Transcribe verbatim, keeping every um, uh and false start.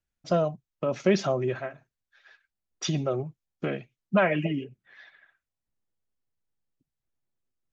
仗呃非常厉害，体能，对，耐力，